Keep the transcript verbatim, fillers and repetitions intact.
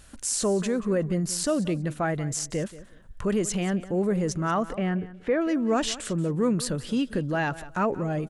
The soldier, who had been so dignified and stiff, put his hand over his mouth and fairly rushed from the room so he could laugh outright.